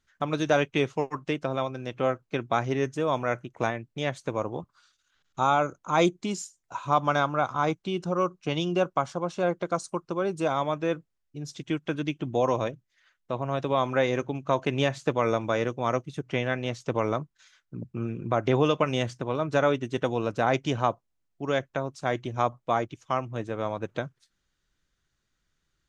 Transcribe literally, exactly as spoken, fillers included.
আমরা যদি আরেকটু এফোর্ট দিই তাহলে আমাদের নেটওয়ার্কের বাইরে যেও আমরা আর কি ক্লায়েন্ট নিয়ে আসতে পারবো। আর আইটি হাব মানে আমরা আইটি ধরো ট্রেনিং দেওয়ার পাশাপাশি আরেকটা কাজ করতে পারি, যে আমাদের ইনস্টিটিউটটা যদি একটু বড় হয় তখন হয়তো বা আমরা এরকম কাউকে নিয়ে আসতে পারলাম, বা এরকম আরো কিছু ট্রেনার নিয়ে আসতে পারলাম, উম, বা ডেভেলপার নিয়ে আসতে পারলাম, যারা ওই যে যেটা বললাম যে আইটি হাব, পুরো একটা হচ্ছে আইটি হাব বা আইটি ফার্ম হয়ে যাবে আমাদেরটা।